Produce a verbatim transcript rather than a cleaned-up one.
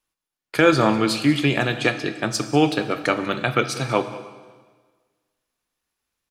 Curzon was hugely energetic and supportive of government efforts to help.